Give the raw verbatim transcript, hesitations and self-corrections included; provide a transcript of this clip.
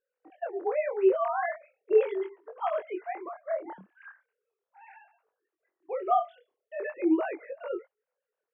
where we are in the policy framework right now. We're not anything like uh,